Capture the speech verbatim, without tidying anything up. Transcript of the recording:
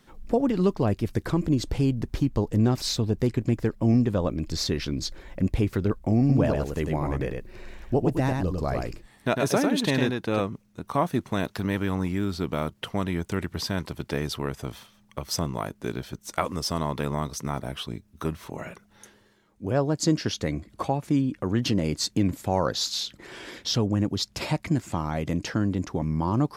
What would it look like if the companies paid the people enough so that they could make their own development decisions and pay for their own well, well if they, they wanted, wanted it? What would, what would that, that look like? like? Now, now, as, as I understand, understand it, uh, the coffee plant can maybe only use about twenty or thirty percent of a day's worth of, of sunlight, that if it's out in the sun all day long, it's not actually good for it. Well, that's interesting. Coffee originates in forests. So when it was technified and turned into a monocropping